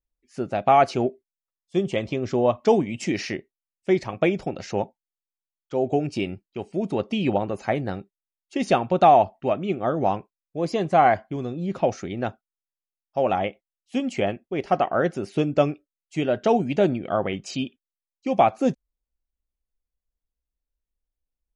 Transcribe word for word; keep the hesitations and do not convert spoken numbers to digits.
死在巴丘。孙权听说周瑜去世，非常悲痛地说，周公瑾有辅佐帝王的才能，却想不到短命而亡，我现在又能依靠谁呢？后来孙权为他的儿子孙登娶了周瑜的女儿为妻，又把自己